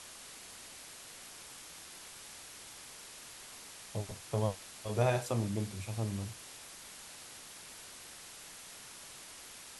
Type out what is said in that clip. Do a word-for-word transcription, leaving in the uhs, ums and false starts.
طب طب ده هيحصل من البنت مش هيحصل من